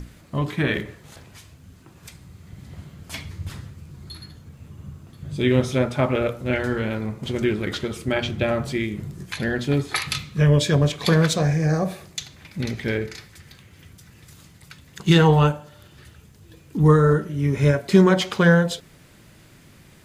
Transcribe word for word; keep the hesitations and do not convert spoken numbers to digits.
Okay. So you're going to sit on top of that there, and what you're going to do is like just going to smash it down, see your clearances. Yeah, I want to see how much clearance I have. Okay. You know what? Where you have too much clearance,